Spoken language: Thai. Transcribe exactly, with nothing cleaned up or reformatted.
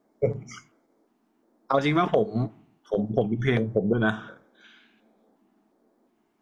เอาจริงว่าผมผมผมมีเพลงของผมด้วยนะ